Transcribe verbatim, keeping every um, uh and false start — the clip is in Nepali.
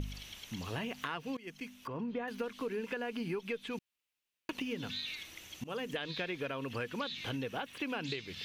मलाई आफू यति कम ब्याज दरको ऋणका लागि योग्य छु थिएन। मलाई जानकारी गराउनु भएकोमा धन्यवाद श्रीमान डेभिड।